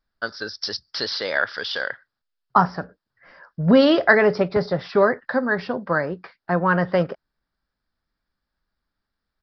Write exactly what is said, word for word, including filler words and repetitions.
to, to share for sure. Awesome. We are going to take just a short commercial break. I want to thank